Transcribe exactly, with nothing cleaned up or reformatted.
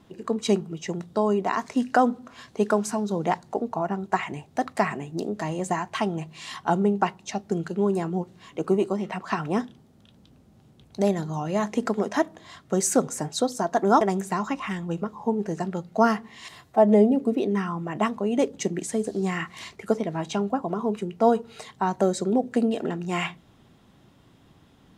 những cái công trình mà chúng tôi đã thi công thi công xong rồi đã cũng có đăng tải này, tất cả này những cái giá thành này uh, minh bạch cho từng cái ngôi nhà một để quý vị có thể tham khảo nhé. Đây là gói thi công nội thất với xưởng sản xuất giá tận gốc, đánh giá khách hàng về Mark Home thời gian vừa qua. Và nếu như quý vị nào mà đang có ý định chuẩn bị xây dựng nhà thì có thể là vào trong web của Mark Home chúng tôi, à, tới xuống mục kinh nghiệm làm nhà.